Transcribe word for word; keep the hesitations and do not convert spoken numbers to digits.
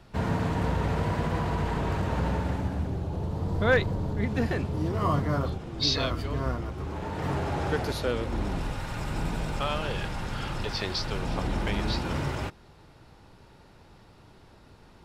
Hey, what are you doing? You know I got a big ass gun at the moment. fifty-seven. Oh yeah. It's installed fucking big install.